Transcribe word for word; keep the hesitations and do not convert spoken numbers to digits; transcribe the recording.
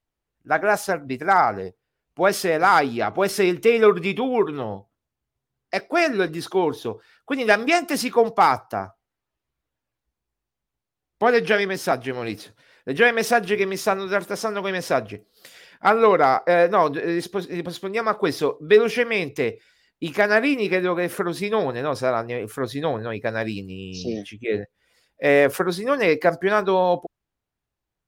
la classe arbitrale, può essere l'A I A, può essere il tailor di turno. È quello il discorso. Quindi l'ambiente si compatta. Poi leggiamo i messaggi, Maurizio. Leggiamo i messaggi che mi stanno tartassando con i messaggi. Allora, eh, no, rispondiamo a questo. Velocemente, i canarini, credo che Frosinone, no? Saranno il Frosinone, no? I canarini, sì. Ci chiede. Eh, Frosinone, il campionato